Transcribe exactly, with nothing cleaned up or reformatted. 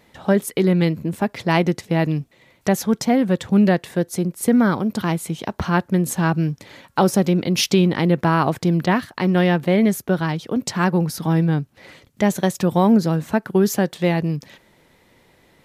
Holzelementen verkleidet werden. Das Hotel wird hundertvierzehn Zimmer und dreißig Apartments haben. Außerdem entstehen eine Bar auf dem Dach, ein neuer Wellnessbereich und Tagungsräume. Das Restaurant soll vergrößert werden.